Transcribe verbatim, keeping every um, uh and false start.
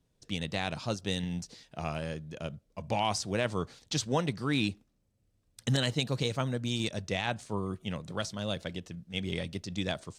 being a dad, a husband, uh, a, a boss, whatever, just one degree. And then I think, okay, if I'm going to be a dad for, you know, the rest of my life, I get to, maybe I get to do that for